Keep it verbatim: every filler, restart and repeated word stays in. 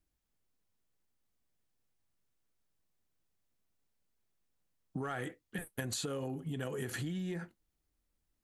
Right. And so, you know, if he